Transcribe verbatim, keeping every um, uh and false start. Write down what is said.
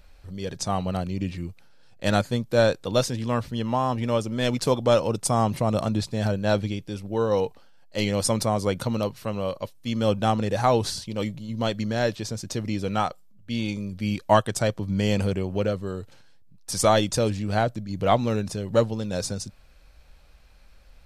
for me at a time when I needed you. And I think that the lessons you learn from your mom, you know, as a man, we talk about it all the time, trying to understand how to navigate this world. And, you know, sometimes like coming up from a, a female dominated house, you know, you, you might be mad at your sensitivities are not being the archetype of manhood or whatever society tells you have to be. But I'm learning to revel in that sense.